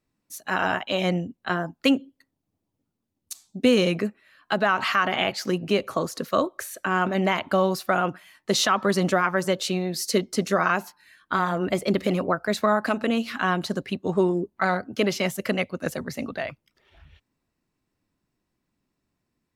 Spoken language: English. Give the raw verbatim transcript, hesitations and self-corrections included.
uh, and uh, think big about how to actually get close to folks. Um, and that goes from the shoppers and drivers that choose to, to drive um, as independent workers for our company um, to the people who are get a chance to connect with us every single day.